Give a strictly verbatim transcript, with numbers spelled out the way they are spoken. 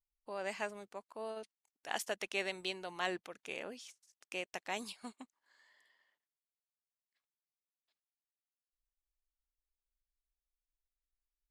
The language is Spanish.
o dejas muy poco, hasta te queden viendo mal porque, uy, qué tacaño.